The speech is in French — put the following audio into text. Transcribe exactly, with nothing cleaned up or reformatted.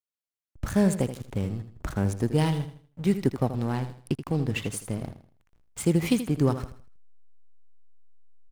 Prince d'Aquitaine, prince de Galles, duc de Cornouailles et comte de Chester. C'est le fils d'Édouard